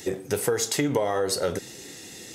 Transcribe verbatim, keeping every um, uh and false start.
The first two bars of the